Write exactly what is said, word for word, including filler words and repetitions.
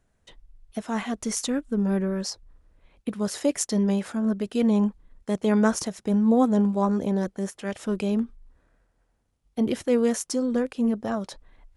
if I had disturbed the murderers. It was fixed in me from the beginning that there must have been more than one in at this dreadful game. And if they were still lurking about,